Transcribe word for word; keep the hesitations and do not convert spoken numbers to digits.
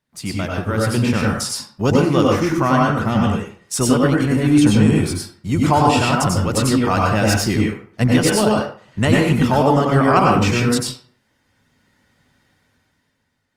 To you by Progressive Insurance. Whether you love true crime or comedy, celebrity interviews or news, you call the shots on what's in your podcast queue. And guess what? Now you can call them on your auto insurance